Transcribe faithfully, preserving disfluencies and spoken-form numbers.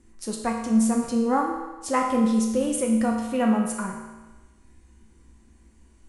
Suspecting something wrong, slackened his pace and caught Philemon's arm.